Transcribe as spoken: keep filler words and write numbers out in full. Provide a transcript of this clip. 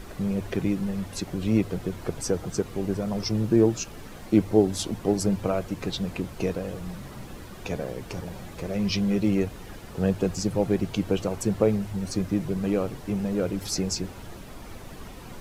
tinha adquirido em psicologia, portanto, teve capacidade de conceptualizar novos modelos e pô-los, pô-los em práticas naquilo que era, que era, que era, que era a engenharia. Também, portanto, desenvolver equipas de alto desempenho no sentido de maior e maior eficiência